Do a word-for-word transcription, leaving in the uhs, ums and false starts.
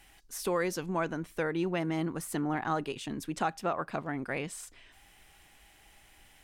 stories of more than thirty women with similar allegations. We talked about Recovering Grace.